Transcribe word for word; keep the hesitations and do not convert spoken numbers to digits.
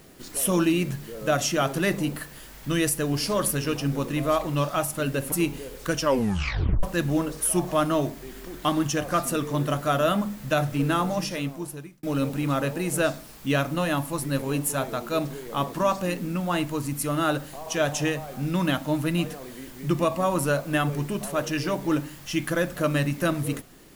solid, dar și atletic. Nu este ușor să joci împotriva unor astfel de fății, căci au un foarte bun sub panou. Am încercat să-l contracarăm, dar Dinamo și-a impus ritmul în prima repriză, iar noi am fost nevoiți să atacăm aproape numai pozițional, ceea ce nu ne-a convenit. După pauză ne-am putut face jocul și cred că merităm victoria.